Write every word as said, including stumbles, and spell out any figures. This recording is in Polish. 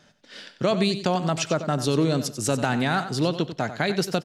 Robi to na przykład nadzorując zadania z lotu ptaka i dostarczając